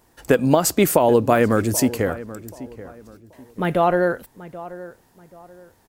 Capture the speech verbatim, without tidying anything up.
that must be followed by emergency care. My daughter, my daughter, my daughter.